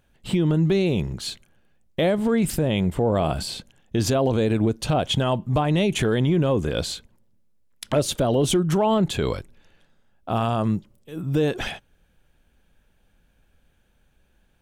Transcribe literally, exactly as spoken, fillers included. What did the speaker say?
human beings. Everything for us is elevated with touch. Now, by nature, and you know this, us fellows are drawn to it. Um, the